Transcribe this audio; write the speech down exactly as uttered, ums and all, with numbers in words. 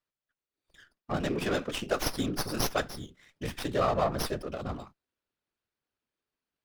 Ale nemůžeme počítat s tím, co se ztratí, když předěláváme svět od Adama.